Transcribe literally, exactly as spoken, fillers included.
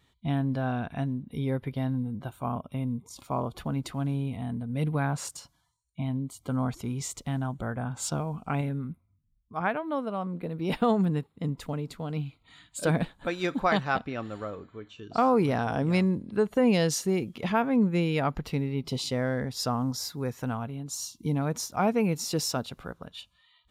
and uh, and Europe again in the fall in fall of twenty twenty, and the Midwest and the Northeast and Alberta. So I am. I don't know that I'm going to be at home in the, in twenty twenty. Start. But you're quite happy on the road, which is... Oh, yeah. I yeah. mean, the thing is, the having the opportunity to share songs with an audience, you know, it's. I think it's just such a privilege.